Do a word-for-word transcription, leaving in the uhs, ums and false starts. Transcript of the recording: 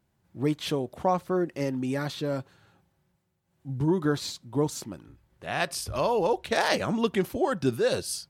Rachel Crawford, and Miasha Brugger Grossman. That's, oh, okay. I'm looking forward to this.